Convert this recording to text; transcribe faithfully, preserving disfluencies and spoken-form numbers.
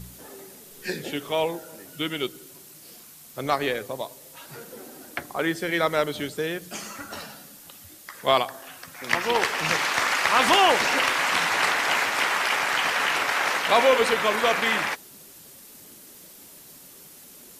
Monsieur Kroll, deux minutes. En arrière, ça va. Allez, serrez la main à Monsieur Steve. Voilà. Bravo. Bravo. Bravo, Monsieur Kroll, je vous en prie.